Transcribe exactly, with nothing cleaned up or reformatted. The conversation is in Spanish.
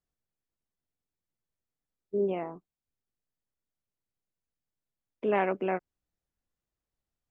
Ya, claro, claro.